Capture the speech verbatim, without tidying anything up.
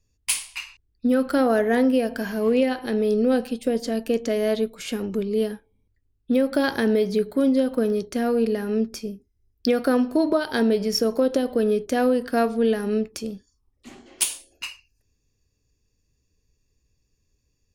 Nyoka wa rangi ya kahawia ameinua kichwa chake tayari kushambulia. Nyoka amejikunja kwenye tawi la mti. Nyoka mkubwa amejisokota kwenye tawi kavu la mti.